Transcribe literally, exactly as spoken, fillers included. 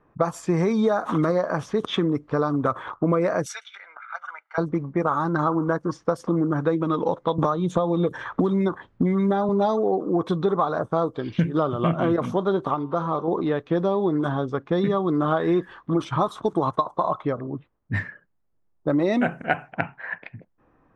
بس هي ما يأستش من الكلام ده، وما يأستش إن حجم الكلب كبير عنها، وإنها تستسلم، وإنها دايمًا القطة الضعيفة وال والن نَو نَو وتتضرب على قفاها وتمشي، لا، لا، لأ، هي فضلت عندها رؤية كده، وإنها ذكية، وإنها إيه، مش هاسكت وهاطقطقك يا روري. تمام؟